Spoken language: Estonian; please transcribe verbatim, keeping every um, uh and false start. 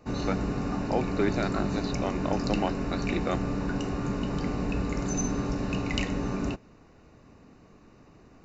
auto iseenesest on automaatkastiga.